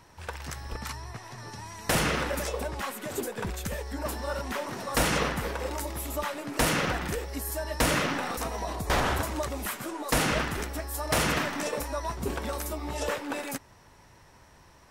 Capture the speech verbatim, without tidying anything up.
Demekten vazgeçmedim hiç. Günahların doruklarında en umutsuz halimde ben isyan etmedim yaradanıma. Tanmadım, sıkılmadım. Tek sana emlerimde bak. Yazdım yine emlerim.